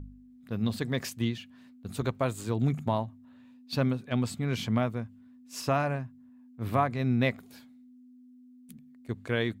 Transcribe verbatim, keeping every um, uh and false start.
portanto, não sei como é que se diz, portanto, sou capaz de dizê-lo muito mal. Chama, é uma senhora chamada Sarah Wagenknecht, que eu creio